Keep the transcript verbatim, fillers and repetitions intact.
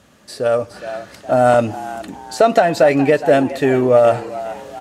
So um, sometimes I can get them to uh,